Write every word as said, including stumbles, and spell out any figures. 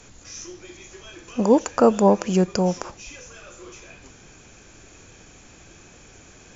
губка боб ютуб